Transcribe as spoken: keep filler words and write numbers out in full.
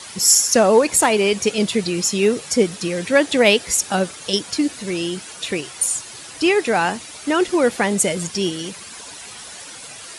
so excited to introduce you to Deirdre Drakes of eight two three Treats. Deirdre, known to her friends as Dee,